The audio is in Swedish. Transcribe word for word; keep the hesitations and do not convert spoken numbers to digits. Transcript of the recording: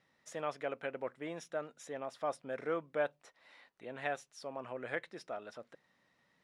Senast galopperade bort vinsten, senast fast med rubbet. Det är en häst som man håller högt i stallet, så att